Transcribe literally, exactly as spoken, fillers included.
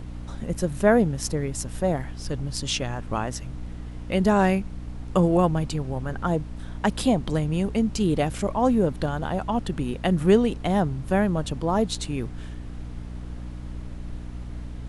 "It's a very mysterious affair," said Missus Shadd, rising. "And I... Oh, well, my dear woman, I... I can't blame you. Indeed, after all you have done, I ought to be, and really am, very much obliged to you.